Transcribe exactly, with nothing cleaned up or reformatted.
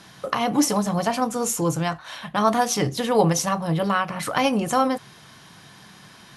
哎，不行，我想回家上厕所，怎么样？然后他其就是我们其他朋友就拉着他说，哎，你在外面。